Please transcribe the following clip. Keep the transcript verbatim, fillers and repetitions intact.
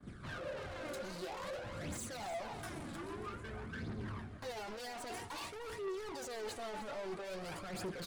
Yeah, so, I don't know, Mira's like, I feel like Mira deserves to have her own brand of car super